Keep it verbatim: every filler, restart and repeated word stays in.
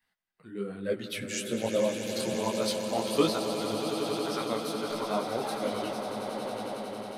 Le l'habitude justement d'avoir une petite représentation entre eux, ça permet de ça permet de se mettre en avant,